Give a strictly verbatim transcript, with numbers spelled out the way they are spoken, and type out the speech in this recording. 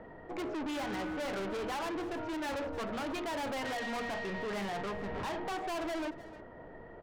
que subían al cerro llegaban decepcionados por no llegar a ver la hermosa pintura en la roca. Al pasar de los